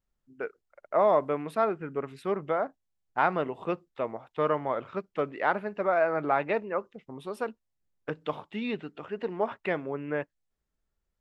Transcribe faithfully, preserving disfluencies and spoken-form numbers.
ب... اه بمساعدة البروفيسور بقى عملوا خطة محترمة. الخطة دي عارف انت بقى، انا اللي عجبني اكتر في المسلسل التخطيط التخطيط المحكم، وان